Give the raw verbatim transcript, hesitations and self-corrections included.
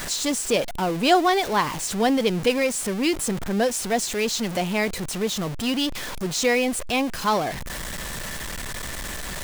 That's just it, a real one at last, one that invigorates the roots and promotes the restoration of the hair to its original beauty, luxuriance, and color.